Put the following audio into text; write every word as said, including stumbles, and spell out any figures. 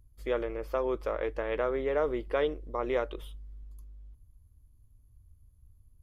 sozialen ezagutza eta erabilera bikain baliatuz.